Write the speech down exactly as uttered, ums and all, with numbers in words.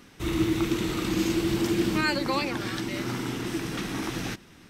Ah, they're going around it.